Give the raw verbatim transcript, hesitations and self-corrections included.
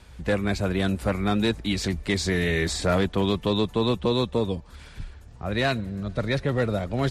Terna es Adrián Fernández y es el que se sabe todo, todo, todo, todo, todo. Adrián, no te rías que es verdad. ¿Cómo